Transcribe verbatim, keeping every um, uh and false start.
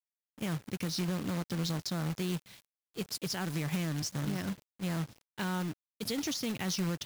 Yeah, because you don't know what the results are. The it's it's out of your hands then. Yeah. Yeah. Um, it's interesting as you were